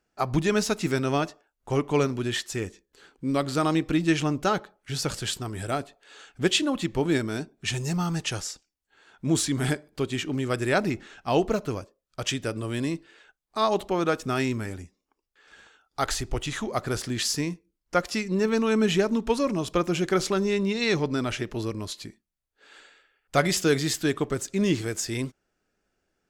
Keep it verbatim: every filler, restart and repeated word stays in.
A budeme sa ti venovať, koľko len budeš chcieť. No ak za nami prídeš len tak, že sa chceš s nami hrať, väčšinou ti povieme, že nemáme čas. Musíme totiž umývať riady a upratovať a čítať noviny a odpovedať na e-maily. Ak si potichu a kreslíš si, tak ti nevenujeme žiadnu pozornosť, pretože kreslenie nie je hodné našej pozornosti. Takisto existuje kopec iných vecí,